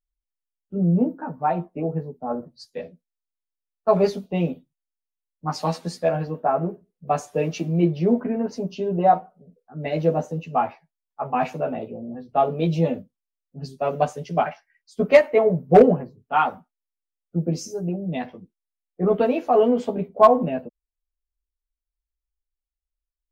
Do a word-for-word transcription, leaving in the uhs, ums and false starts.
tu nunca vai ter o resultado que tu espera. Talvez tu tenha, mas só se tu espera um resultado bastante medíocre no sentido de a, a média bastante baixa, abaixo da média, um resultado mediano, um resultado bastante baixo. Se tu quer ter um bom resultado, tu precisa de um método. Eu não estou nem falando sobre qual método.